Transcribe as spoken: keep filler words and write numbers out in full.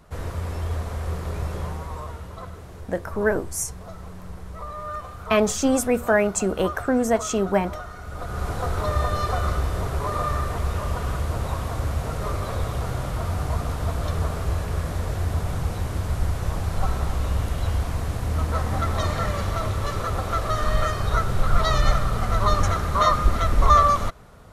The cruise. And she's referring to a cruise that she went